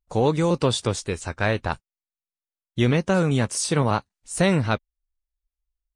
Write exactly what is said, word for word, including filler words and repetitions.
工業都市として栄えた。夢タウン八代は、せんはっぴゃく